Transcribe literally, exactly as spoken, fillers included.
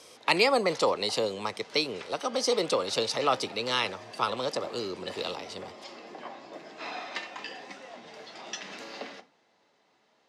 อันนี้มันเป็นโจทย์ในเชิงมาร์เก็ตติ้งแล้วก็ไม่ใช่เป็นโจทย์ในเชิงใช้ลอจิกได้ง่ายเนาะฟังแล้วมันก็จะแบบเออมันคืออะไรใช่ไหม